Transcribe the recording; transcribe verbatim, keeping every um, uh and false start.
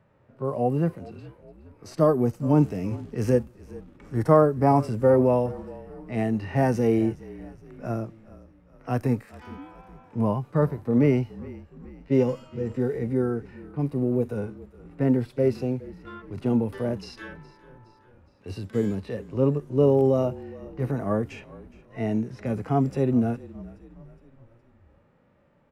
for all the differences. Start with one thing, is that the guitar balances very well and has a, uh, I think, well, perfect for me, feel. If you're, if you're comfortable with a Fender spacing, with jumbo frets, this is pretty much it. A little bit, little uh, different arch, and it's got the compensated nut.